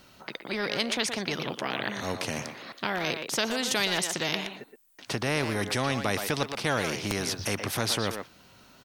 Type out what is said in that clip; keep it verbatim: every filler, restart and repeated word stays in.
your interest can be a little broader. Okay. All right. So who's joining us today? Today we are joined by Philip Carey. He is a professor of